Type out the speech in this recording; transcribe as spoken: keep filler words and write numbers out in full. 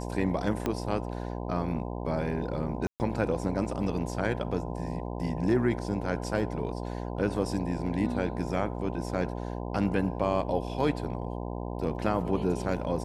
extrem beeinflusst hat, ähm, weil ähm, es kommt halt aus einer ganz anderen Zeit, aber die, die Lyrics sind halt zeitlos. Alles, was in diesem Lied halt gesagt wird, ist halt anwendbar auch heute noch. So, klar wurde es halt aus